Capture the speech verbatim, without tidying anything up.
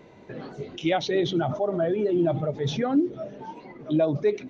que hace de eso una forma de vida y una profesión, la U T E C